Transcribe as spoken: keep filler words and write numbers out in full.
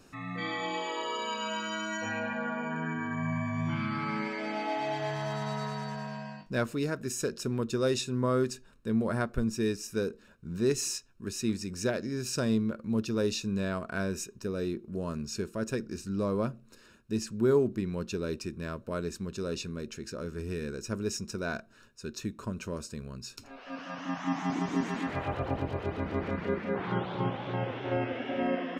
Now, if we have this set to modulation mode, then what happens is that this receives exactly the same modulation now as delay one. So if I take this lower, this will be modulated now by this modulation matrix over here. Let's have a listen to that. So two contrasting ones.